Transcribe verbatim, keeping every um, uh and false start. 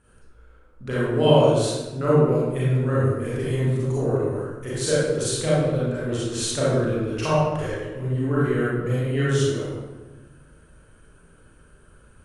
There was no one in the room at the end of the corridor except the skeleton that was discovered in the chalk pit when you were here many years ago.